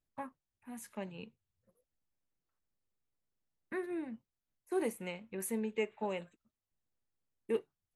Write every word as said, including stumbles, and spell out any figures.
あ、確かに。うんうん。そうですね。ヨセミテ公園。よ、